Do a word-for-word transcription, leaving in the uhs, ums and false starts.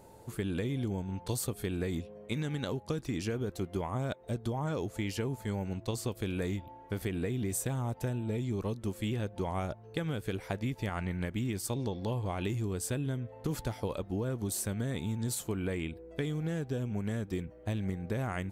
في الليل ومنتصف الليل. إن من أوقات إجابة الدعاء الدعاء في جوف ومنتصف الليل، ففي الليل ساعة لا يرد فيها الدعاء، كما في الحديث عن النبي صلى الله عليه وسلم: تفتح أبواب السماء نصف الليل فينادى مناد هل من داع